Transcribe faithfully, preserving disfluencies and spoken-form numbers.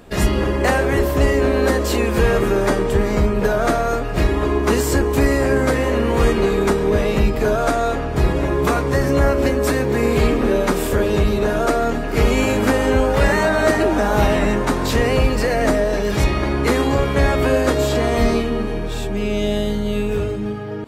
Everything that you've ever dreamed of disappearing when you wake up, but there's nothing to be afraid of. Even when the night changes, it will never change me and you.